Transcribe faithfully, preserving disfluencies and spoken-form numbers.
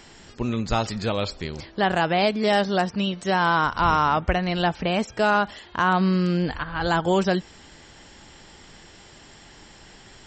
uns àlcids a l'estiu. Les revetlles, les nits a, a prenent la fresca, a, a l'agost, el